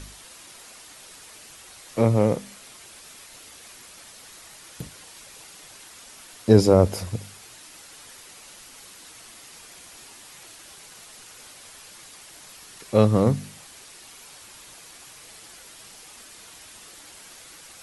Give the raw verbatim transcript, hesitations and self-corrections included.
Aham, exato. Aham.